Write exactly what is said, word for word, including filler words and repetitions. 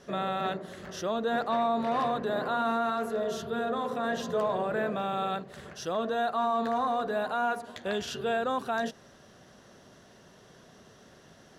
من شده آماده از عشق رخش دار من، شده آماده از عشق رخش.